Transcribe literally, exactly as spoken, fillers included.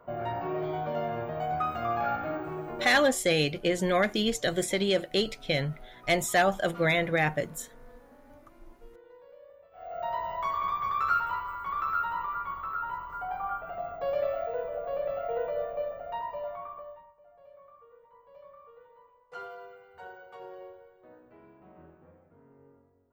Palisade is northeast of the city of Aitkin and south of Grand Rapids.